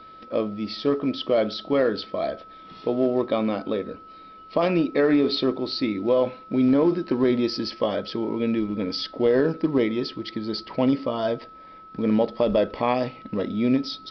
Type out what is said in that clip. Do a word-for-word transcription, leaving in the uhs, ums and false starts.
of the circumscribed square is five, but we'll work on that later. Find the area of circle C. Well, we know that the radius is five, so what we're going to do, we're going to square the radius, which gives us twenty-five. We're going to multiply by pi and write units.